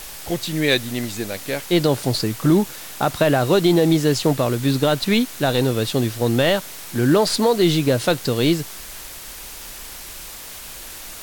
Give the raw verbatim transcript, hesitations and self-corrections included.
continuer à dynamiser Dunkerque et d'enfoncer le clou. Après la redynamisation par le bus gratuit, la rénovation du front de mer, le lancement des Gigafactories